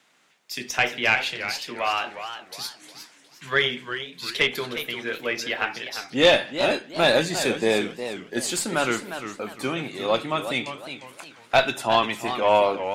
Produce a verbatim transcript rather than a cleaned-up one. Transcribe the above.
to take the actions to uh, just re, re just keep doing the things that lead to your happiness. Yeah, yeah, mate. As you said there, it's just a matter of, of doing it. Like you might think at the time, you think, oh.